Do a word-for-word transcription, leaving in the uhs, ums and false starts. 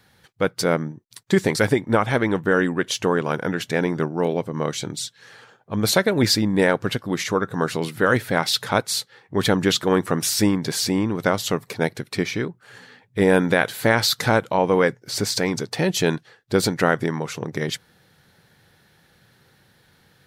But um, two things. I think not having a very rich storyline, understanding the role of emotions. Um, the second we see now, particularly with shorter commercials, very fast cuts, in which I'm just going from scene to scene without sort of connective tissue. And that fast cut, although it sustains attention, doesn't drive the emotional engagement.